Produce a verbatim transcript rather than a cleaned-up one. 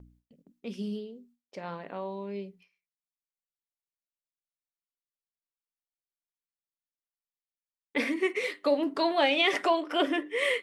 Ý, trời ơi. Cũng cũng ấy nhá, cũng cứ